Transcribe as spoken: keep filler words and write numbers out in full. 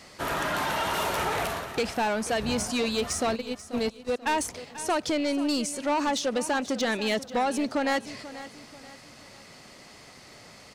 یک فرانسوی سی و یک ساله تونسیو اصل ساکن نیس راهش را به سمت جمعیت باز می کند